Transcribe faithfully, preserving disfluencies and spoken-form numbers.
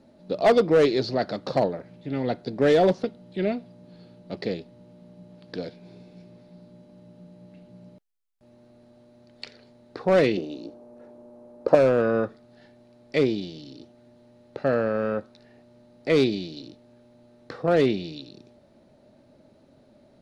The other gray is like a color, you know, like the gray elephant, you know? Okay, good. Pray, per, a, per, a, pray.